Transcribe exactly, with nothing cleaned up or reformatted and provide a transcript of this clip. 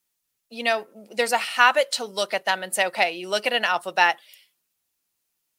you know, there's a habit to look at them and say, okay, you look at an alphabet.